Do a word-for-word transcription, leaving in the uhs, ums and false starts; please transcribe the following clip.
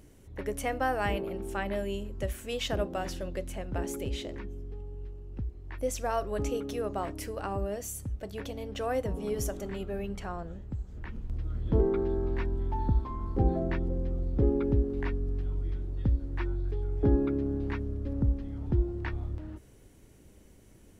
the Gotemba line, and finally, the free shuttle bus from Gotemba station. This route will take you about two hours, but you can enjoy the views of the neighboring town.